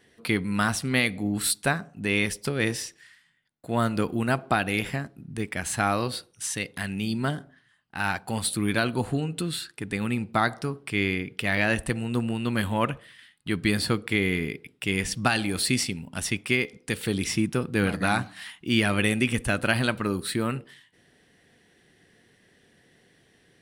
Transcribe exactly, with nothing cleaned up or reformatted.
Lo que más me gusta de esto es cuando una pareja de casados se anima a construir algo juntos que tenga un impacto, que, que haga de este mundo un mundo mejor. Yo pienso que, que es valiosísimo. Así que te felicito de verdad. Okay. Y a Brendy, que está atrás en la producción.